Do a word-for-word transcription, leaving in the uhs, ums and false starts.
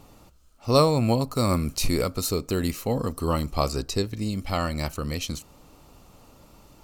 Hello and welcome to episode thirty-four of Growing Positivity, Empowering Affirmations.